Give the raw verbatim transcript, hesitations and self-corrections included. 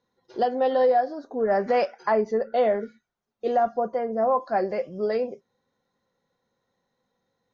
Las melodías oscuras de Iced Earth y la potencia vocal de Blind